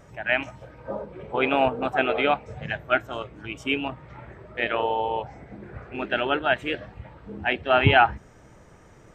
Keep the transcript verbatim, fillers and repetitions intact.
queremos. Hoy no, no se nos dio, el esfuerzo lo hicimos, pero como te lo vuelvo a decir, hay todavía